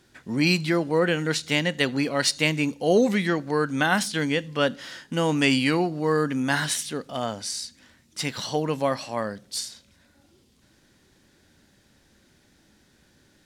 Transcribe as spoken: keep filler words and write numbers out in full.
Read your word and understand it, that we are standing over your word, mastering it. But no, may your word master us. Take hold of our hearts.